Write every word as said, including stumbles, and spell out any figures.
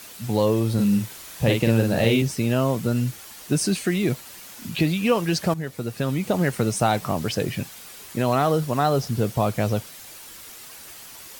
blows and taking it in the A's, you know, then this is for you. Because you don't just come here for the film, you come here for the side conversation. You know, when I listen, when I listen to a podcast like